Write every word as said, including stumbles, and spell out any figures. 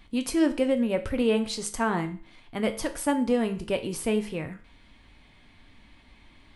You two have given me a pretty anxious time, and it took some doing to get you safe here.